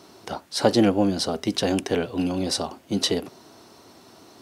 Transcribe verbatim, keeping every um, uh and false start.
사진을 보면서 D자 형태를 응용해서 인체에